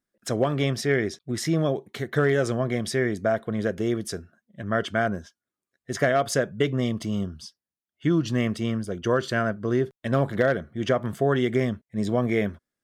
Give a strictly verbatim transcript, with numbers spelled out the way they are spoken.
It's a one-game series. We've seen what Curry does in one-game series back when he was at Davidson in March Madness. This guy upset big-name teams, huge-name teams like Georgetown, I believe, and no one can guard him. He was dropping forty a game, and he's one game.